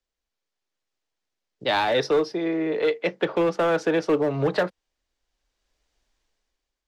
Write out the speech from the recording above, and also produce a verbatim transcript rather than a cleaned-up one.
Ya, eso sí, e- este juego sabe hacer eso con mucha